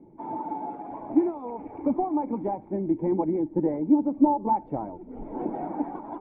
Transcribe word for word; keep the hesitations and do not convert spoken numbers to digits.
You know, before Michael Jackson became what he is today, he was a small black child.